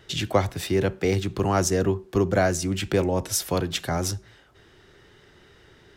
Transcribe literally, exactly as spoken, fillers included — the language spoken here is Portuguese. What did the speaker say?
de quarta-feira perde por um a zero para o Brasil de Pelotas fora de casa.